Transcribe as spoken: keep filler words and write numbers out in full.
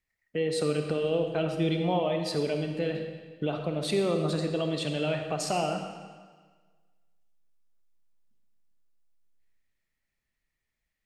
Eh, sobre todo Call of Duty Mobile, seguramente lo has conocido, no sé si te lo mencioné la vez pasada.